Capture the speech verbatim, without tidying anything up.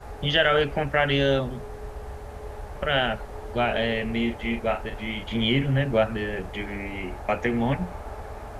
Em geral, eu compraria para meio de guarda de dinheiro, né? Guarda de patrimônio.